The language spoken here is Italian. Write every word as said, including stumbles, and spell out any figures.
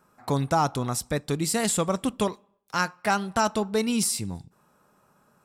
raccontato un aspetto di sé e soprattutto ha cantato benissimo.